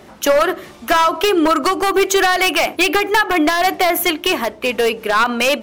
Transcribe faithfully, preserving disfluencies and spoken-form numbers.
चोर गांव के मुर्गों को भी चुरा ले गए। ये घटना भंडारा तहसील के हत्तीडोई ग्राम में